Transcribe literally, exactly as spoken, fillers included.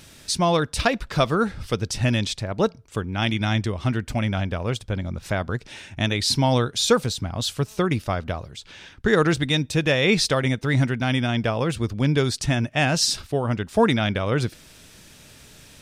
Smaller type cover for the ten-inch tablet for ninety-nine dollars to one hundred twenty-nine dollars, depending on the fabric, and a smaller Surface mouse for thirty-five dollars. Pre-orders begin today, starting at three hundred ninety-nine dollars with Windows ten S, four hundred forty-nine dollars if